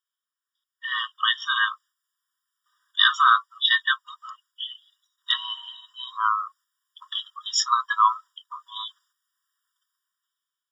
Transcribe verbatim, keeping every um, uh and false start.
É, pois é, exato. Eu, eu, é, um pouquinho de polícia ladrão,